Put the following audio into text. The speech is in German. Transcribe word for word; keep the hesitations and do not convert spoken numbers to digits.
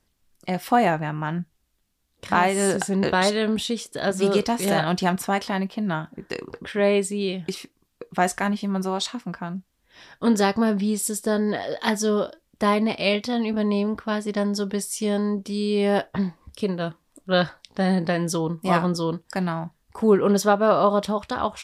äh, Feuerwehrmann. Krass, beide, die sind beide im Schicht. Also, wie geht das ja. denn? Und die haben zwei kleine Kinder. Crazy. Ich weiß gar nicht, wie man sowas schaffen kann. Und sag mal, wie ist es dann, also deine Eltern übernehmen quasi dann so ein bisschen die Kinder oder dein, dein Sohn, ja, euren Sohn. Genau. Cool. Und es war bei eurer Tochter auch